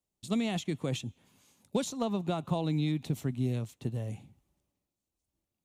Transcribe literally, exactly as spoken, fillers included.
Let me ask you a question. What's the love of God calling you to forgive today?